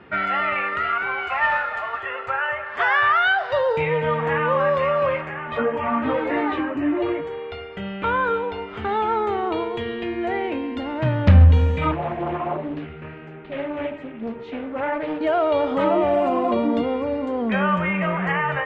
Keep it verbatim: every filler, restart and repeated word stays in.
You are in your home.